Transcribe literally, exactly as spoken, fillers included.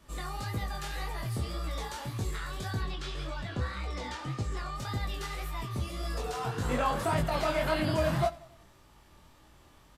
Tidak offside tampaknya kali ini boleh.